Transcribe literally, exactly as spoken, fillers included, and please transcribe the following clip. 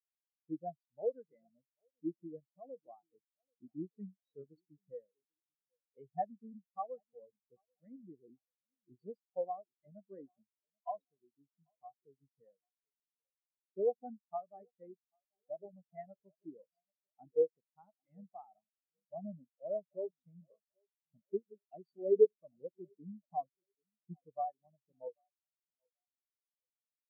Prevents motor damage due to impeller blockage, reducing service repairs. A heavy-duty power cord with frame release resists pull-out and abrasion, also reducing costly repairs. Silicon carbide-based double mechanical seals on both the top and bottom run in an oil-filled chamber, completely isolated from liquid being pumped to provide one of the most